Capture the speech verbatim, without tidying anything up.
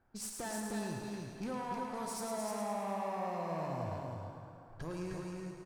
スタンにようこそという